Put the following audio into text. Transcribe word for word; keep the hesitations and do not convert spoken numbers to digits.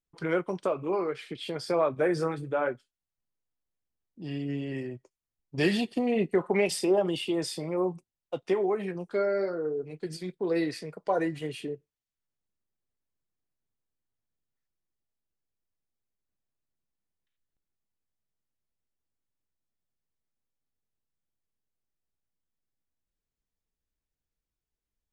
O primeiro computador, eu acho que eu tinha, sei lá, dez anos de idade. E desde que, que eu comecei a mexer assim, eu até hoje nunca, nunca desvinculei, assim, nunca parei de mexer.